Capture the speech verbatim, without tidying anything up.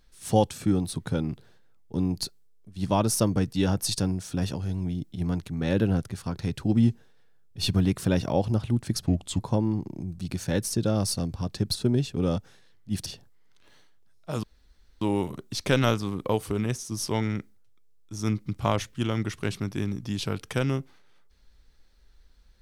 fortführen zu können. Und wie war das dann bei dir? Hat sich dann vielleicht auch irgendwie jemand gemeldet und hat gefragt, hey Tobi, ich überlege vielleicht auch nach Ludwigsburg zu kommen. Wie gefällt es dir da? Hast du ein paar Tipps für mich oder lief dich? Also, so, ich kenne also auch für nächste Saison sind ein paar Spieler im Gespräch mit denen, die ich halt kenne.